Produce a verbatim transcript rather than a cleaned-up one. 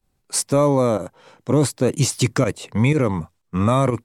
стала просто истекать миром на руки